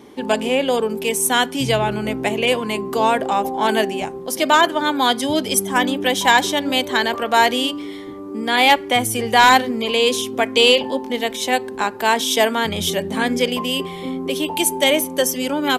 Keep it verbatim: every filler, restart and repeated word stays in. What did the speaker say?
बघेल और उनके साथी जवानों ने पहले उन्हें गार्ड ऑफ ऑनर दिया। उसके बाद वहां मौजूद स्थानीय प्रशासन में थाना प्रभारी नायब तहसीलदार नीलेश पटेल, उप निरीक्षक आकाश शर्मा ने श्रद्धांजलि दी। देखिए किस तरह से तस्वीरों में